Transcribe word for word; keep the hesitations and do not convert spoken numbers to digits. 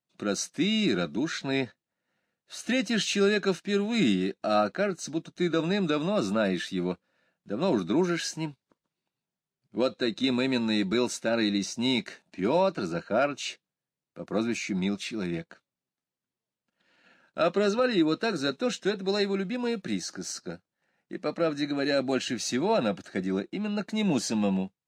простые, радушные. Встретишь человека впервые, а кажется, будто ты давным-давно знаешь его, давно уж дружишь с ним. Вот таким именно и был старый лесник Петр Захарыч по прозвищу Мил Человек. А прозвали его так за то, что это была его любимая присказка, и, по правде говоря, больше всего она подходила именно к нему самому,